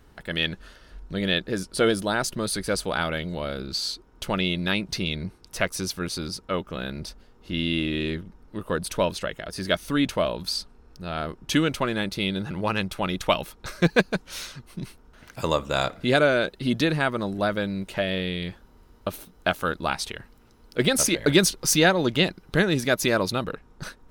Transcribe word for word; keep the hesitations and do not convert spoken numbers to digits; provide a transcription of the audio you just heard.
I mean, looking at his, so his last most successful outing was twenty nineteen, Texas versus Oakland. He records twelve strikeouts. He's got three twelves, uh, two in twenty nineteen and then one in twenty twelve. I love that. He had a, he did have an eleven K effort last year against, C- against Seattle again. Apparently he's got Seattle's number.